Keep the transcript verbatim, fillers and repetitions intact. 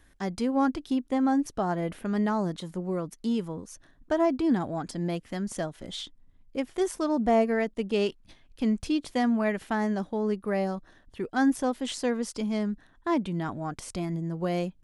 I do want to keep them unspotted from a knowledge of the world's evils, but I do not want to make them selfish. If this little beggar at the gate can teach them where to find the Holy Grail through unselfish service to him, I do not want to stand in the way.